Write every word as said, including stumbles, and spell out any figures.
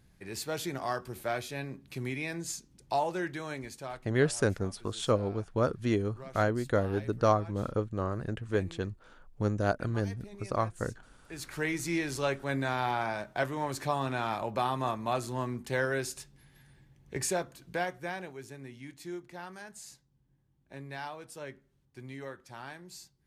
Especially in our profession, comedians, all they're doing is talking. And your sentence will show with what view I regarded the dogma of non-intervention when that amendment was offered. As crazy as like when uh, everyone was calling uh, Obama a Muslim terrorist, except back then it was in the YouTube comments, and now it's like the New York Times.